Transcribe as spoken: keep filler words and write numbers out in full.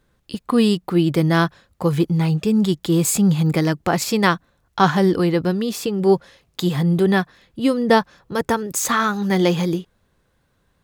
ꯏꯀꯨꯏ ꯀꯨꯏꯗꯅ ꯀꯣꯕꯤꯗ ꯅꯥꯏꯟꯇꯤꯟꯒꯤ ꯀꯦꯁꯁꯤꯡ ꯍꯦꯟꯒꯠꯂꯛꯄ ꯑꯁꯤꯅ ꯑꯍꯜ ꯑꯣꯏꯔꯕ ꯃꯤꯁꯤꯡꯕꯨ ꯀꯤꯍꯟꯗꯨꯅ ꯌꯨꯝꯗ ꯃꯇꯝ ꯁꯥꯡꯅ ꯂꯩꯍꯜꯂꯤ꯫